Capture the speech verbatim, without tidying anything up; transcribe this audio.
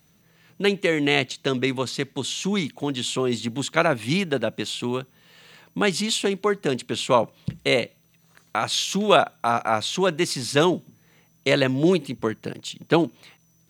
Na internet também você possui condições de buscar a vida da pessoa, mas isso é importante, pessoal. É a sua, a, a sua decisão, ela é muito importante. Então,